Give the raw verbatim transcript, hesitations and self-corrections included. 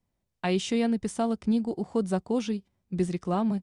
А еще я написала книгу «Уход за кожей» без рекламы